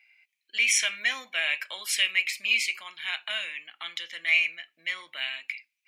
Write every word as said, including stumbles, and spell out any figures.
Lisa Milberg also makes music on her own under the name Milberg.